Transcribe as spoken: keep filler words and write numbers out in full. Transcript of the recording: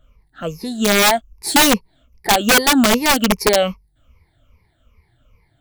ஐய, சீ, கையெல்லாம் மையாகிடுச்சே.